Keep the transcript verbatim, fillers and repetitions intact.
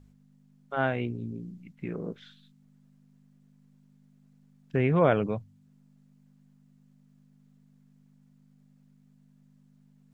Ay, Dios. ¿Te dijo algo?